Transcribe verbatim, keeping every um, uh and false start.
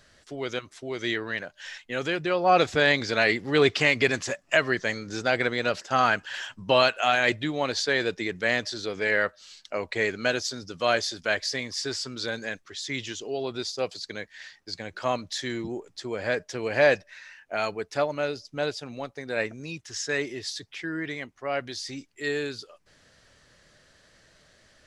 for them, for the arena. You know, there, there are a lot of things, and I really can't get into everything. There's not going to be enough time, but I, I do want to say that the advances are there. Okay. The medicines, devices, vaccine systems, and, and procedures, all of this stuff is going to, is going to come to, to a head, to a head. Uh, with telemedicine, one thing that I need to say is security and privacy is